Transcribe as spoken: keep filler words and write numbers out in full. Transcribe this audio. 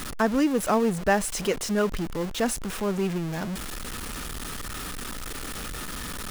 I believe it's always best to get to know people just before leaving them.